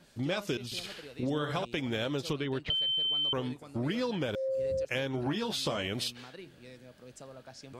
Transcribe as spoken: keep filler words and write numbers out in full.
methods were helping them, and so they were from real medicine and real science.